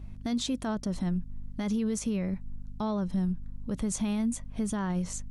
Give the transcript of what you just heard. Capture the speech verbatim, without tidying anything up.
Then she thought of him, that he was here, all of him, with his hands, his eyes,